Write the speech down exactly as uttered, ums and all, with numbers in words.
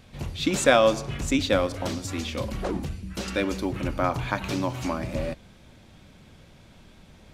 She sells seashells on the seashore. They were talking about hacking off my hair.